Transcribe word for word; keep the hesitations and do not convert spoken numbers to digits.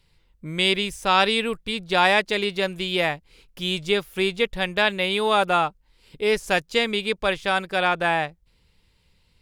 मेरी सारी रुट्टी जाया चली जंदी ऐ की जे फ्रिज ठंडा नेईं होआ दा; एह् सच्चैं मिगी परेशान करा दा ऐ।